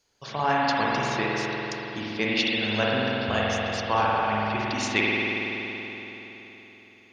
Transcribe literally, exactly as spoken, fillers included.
Qualifying twenty-sixth, he finished in eleventh place despite running fifty-sixth.